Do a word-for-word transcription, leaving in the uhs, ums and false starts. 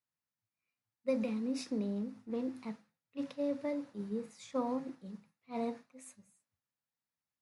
The Danish name, when applicable, is shown in parentheses.